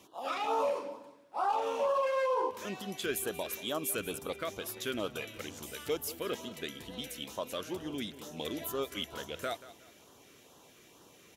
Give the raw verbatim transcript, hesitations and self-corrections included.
În timp ce Sebastian se dezbrăca pe scenă de prejudecăți, fără pic de inhibiții în fața juriului, Măruță îi pregătea